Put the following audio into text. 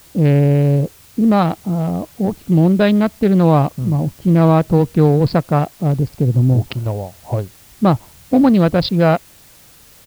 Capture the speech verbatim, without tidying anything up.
えー、今大きく問題になっているのは、うんまあ、沖縄、東京、大阪ですけれども、沖縄、はいまあ、主に私が